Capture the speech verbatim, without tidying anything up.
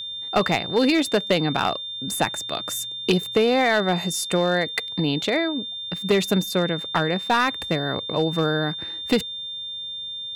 Okay, well, here's the thing about sex books. If they're of a historic nature, if there's some sort of artifact, they're over fifty